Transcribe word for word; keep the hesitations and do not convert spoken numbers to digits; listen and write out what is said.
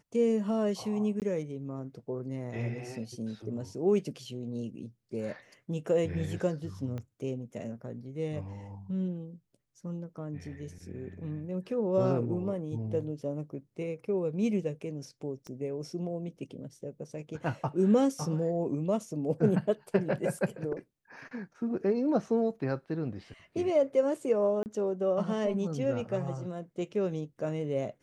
で、はい、週にあぐらいで今のところね、レッスンしに行っええ、すてます。多い時週に行って、にかい2ええ、時間ずつ乗っすごい。てみたいな感じあで、うあ、ん、そんな感じです。うん、ええ、でも今日まあは馬でも、に行ったうん。のじゃなくて、今日は見るだけのスポーツでお相撲を見てきました。だから最近、あ、馬相はい。撲、馬相撲になってるんですけど、すごい、え、今、相撲ってやってるんでしたっけ？今やってますよ、ちょうど。あ、はい、そうなんだ。日曜日から始あまって、今日みっかめで。